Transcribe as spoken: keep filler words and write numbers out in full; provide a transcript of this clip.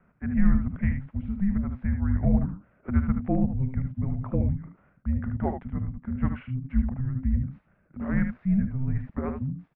And here is a paste which is even of savory odor, and is infallible against melancholia, being concocted under the conjunction of Jupiter and Venus, and I have seen it in lace basins.